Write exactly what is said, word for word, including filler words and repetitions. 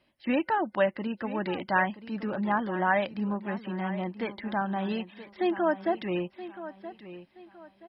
ရွေးကောက်ပွဲကတိကဝတ်တွေအတိုင်းပြည်သူအများလိုလားတဲ့ဒီမိုကရေစီနိုင်ငံသစ်ထူထောင်နိုင်ရေးစိန်ခေါ်ချက်တွေ